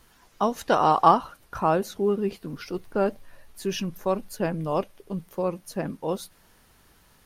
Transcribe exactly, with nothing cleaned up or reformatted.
Auf der A acht Karlsruhe Richtung Stuttgart zwischen Pforzheim Nord und Pforzheim Ost